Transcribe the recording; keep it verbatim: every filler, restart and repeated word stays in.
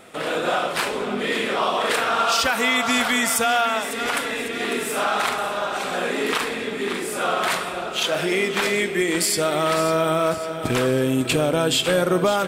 شهیدی بی سر، شهیدی بی سر، پیکرش اربن